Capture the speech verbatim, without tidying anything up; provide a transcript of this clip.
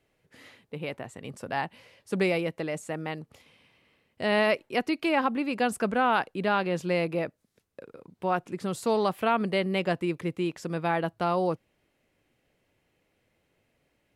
det heter sen inte så där. Så blir jag jätteledsen, men eh, jag tycker jag har blivit ganska bra i dagens läge på att liksom sålla fram den negativ kritik som är värd att ta åt.